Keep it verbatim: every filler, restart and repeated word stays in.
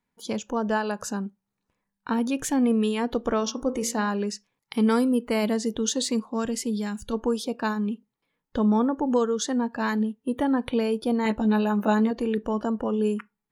που αντάλλαξαν. Άγγιξαν η μία το πρόσωπο της άλλης, ενώ η μητέρα ζητούσε συγχώρεση για αυτό που είχε κάνει. Το μόνο που μπορούσε να κάνει ήταν να κλαίει και να επαναλαμβάνει ότι λυπόταν πολύ.